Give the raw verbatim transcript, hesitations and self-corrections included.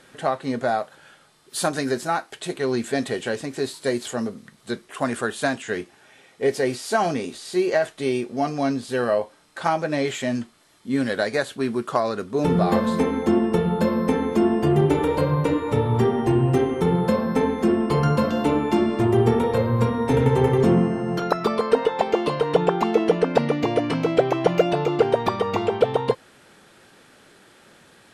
talking about something that's not particularly vintage. I think this dates from the twenty-first century. It's a Sony C F D one ten combination unit. I guess we would call it a boombox.